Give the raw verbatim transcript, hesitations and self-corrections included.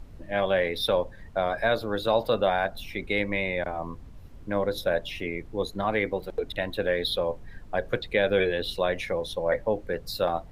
L A. So uh, as a result of that, she gave me um, notice that she was not able to attend today. So I put together this slideshow. So I hope it's uh,